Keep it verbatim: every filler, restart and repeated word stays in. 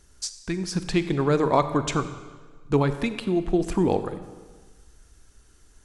Things have taken a rather awkward turn, though I think you will pull through all right.